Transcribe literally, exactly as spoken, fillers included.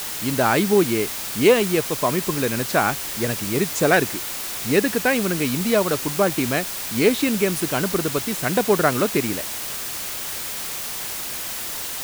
இந்த IOA, AIFF அமைப்புங்கள நினைச்சா எனக்கு எரிச்சலா இருக்கு. எதுக்கு தான் இவனுங்க இந்தியாவோட ஃபுட்பால் டீமை ஏசியன் கேம்ஸுக்கு அனுப்புறத பத்தி சண்டை போடுறாங்களோ தெரியல.